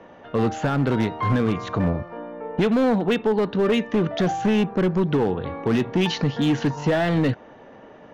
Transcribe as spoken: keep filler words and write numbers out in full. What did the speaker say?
Олександрові Гнилицькому. Йому випало творити в часи перебудови політичних і соціальних